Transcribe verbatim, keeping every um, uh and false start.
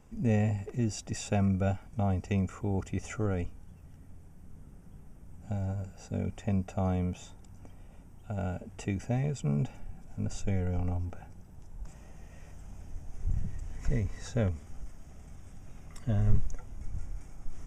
There is December nineteen forty-three. Uh, so ten times uh, two thousand and a serial number. Okay, so um,